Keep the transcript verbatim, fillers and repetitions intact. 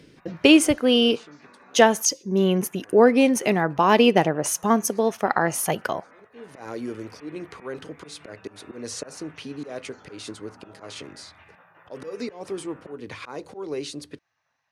Basically, just means the organs in our body that are responsible for our cycle. The value of including parental perspectives when assessing pediatric patients with concussions. Although the authors reported high correlations between